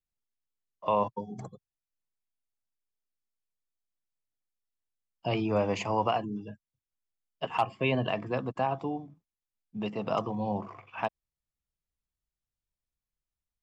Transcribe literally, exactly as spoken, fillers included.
اه هو- ايوه يا باشا، هو بقى ال- حرفيا الاجزاء بتاعته بتبقى دمار.